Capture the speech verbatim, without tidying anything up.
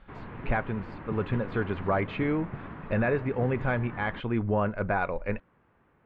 Captain Lieutenant Surges Raichu, and that is the only time he actually won a battle. And